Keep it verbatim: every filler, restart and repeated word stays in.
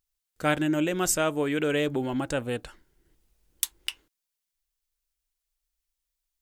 Kar neno lee ma Tsavo yudore e boma ma Taveta.